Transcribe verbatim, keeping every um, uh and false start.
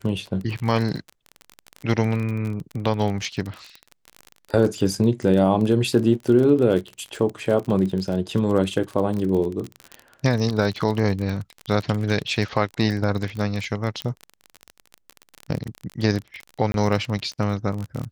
İşte. İhmal durumundan olmuş gibi. Evet, kesinlikle ya, amcam işte deyip duruyordu da ç- çok şey yapmadı kimse, hani kim uğraşacak falan gibi oldu. Yani illaki oluyor öyle ya. Zaten bir de şey farklı illerde falan yaşıyorlarsa yani gelip onunla uğraşmak istemezler muhtemelen.